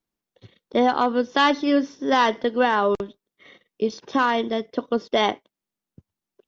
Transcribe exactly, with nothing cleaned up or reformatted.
Their oversized shoes slammed the ground each time they took a step.